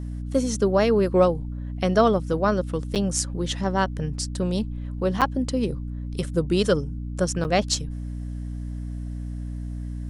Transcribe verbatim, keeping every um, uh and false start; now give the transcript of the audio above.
This is the way we grow, and all of the wonderful things which have happened to me will happen to you, if the beetle does not get you.